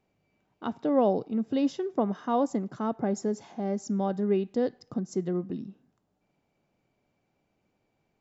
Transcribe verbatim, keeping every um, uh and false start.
After all inflation from house and car prices has moderated considerably